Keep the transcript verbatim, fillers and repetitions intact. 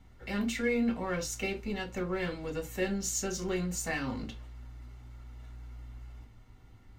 entering or escaping at the rim with a thin sizzling sound.